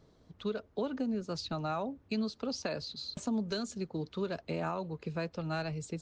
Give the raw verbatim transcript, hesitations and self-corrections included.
Cultura organizacional e nos processos. Essa mudança de cultura é algo que vai tornar a Receita